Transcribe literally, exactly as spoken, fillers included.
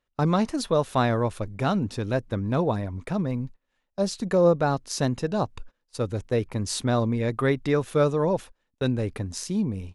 I might as well fire off a gun to let them know I am coming, as to go about scented up, so that they can smell me a great deal further off than they can see me.